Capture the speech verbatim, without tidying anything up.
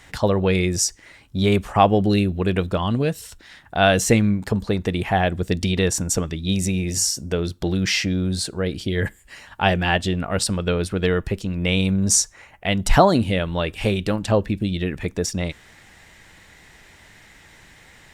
colorways Ye probably wouldn't have gone with. Uh, same complaint that he had with Adidas and some of the Yeezys. Those blue shoes right here, I imagine, are some of those where they were picking names and telling him like, hey, don't tell people you didn't pick this name.